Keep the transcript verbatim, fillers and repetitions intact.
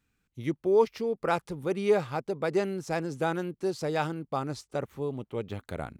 یہِ پوش چھُ پرٛٮ۪تھ ؤرۍ یہِ ہتہٕ بٔدین ساینس دانن تہٕ سیاحن پانس طرفہٕ متوجہ کران۔